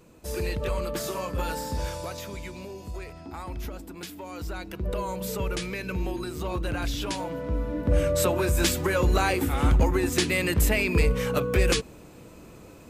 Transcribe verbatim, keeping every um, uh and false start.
And it don't absorb us. Watch who you move with. I don't trust them as far as I can throw them. So the minimal is all that I show them. So is this real life or is it entertainment? A bit of